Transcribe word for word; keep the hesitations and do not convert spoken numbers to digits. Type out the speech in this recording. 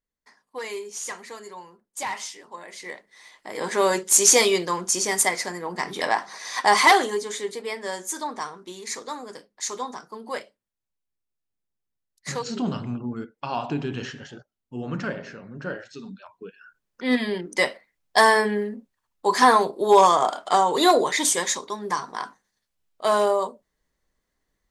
会享受那种驾驶，或者是呃有时候极限运动、极限赛车那种感觉吧。呃，还有一个就是这边的自动挡比手动的手动挡更贵，呃，自动挡车更贵啊，对对对，是的，是的，我们这儿也是，我们这儿也是自动比较贵。嗯，对，嗯，我看我呃，因为我是学手动挡嘛，呃，